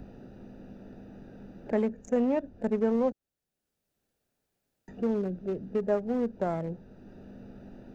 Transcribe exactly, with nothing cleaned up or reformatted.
Коллекционер привело скинуть бедовую тару.